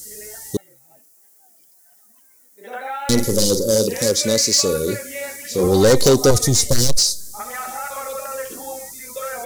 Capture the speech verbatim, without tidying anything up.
And provide all the parts necessary. So we'll locate those two spots.